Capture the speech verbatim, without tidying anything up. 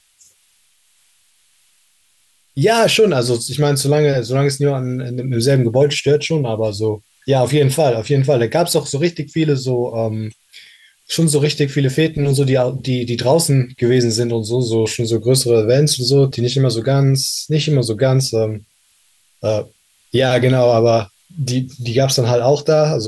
Ja, schon. Also ich meine, solange, solange es niemanden in, im selben Gebäude stört, schon, aber so, ja, auf jeden Fall, auf jeden Fall. Da gab es auch so richtig viele so, ähm, schon so richtig viele Feten und so, die, au- die, die draußen gewesen sind und so, so schon so größere Events und so, die nicht immer so ganz, nicht immer so ganz, ähm, äh, ja, genau, aber die, die gab es dann halt auch da. Also